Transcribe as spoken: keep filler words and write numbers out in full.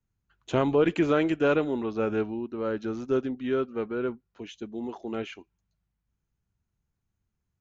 چند باری که زنگ درمون رو زده بود و اجازه دادیم بیاد و بره پشت بوم خونه‌شون.